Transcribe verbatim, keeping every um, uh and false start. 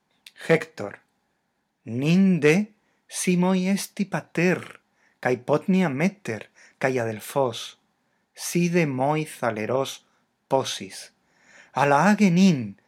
Hector. Ninde simoi esti pater, cae potnia metter, cae adelfos, side moi thaleros posis. Alaage nin,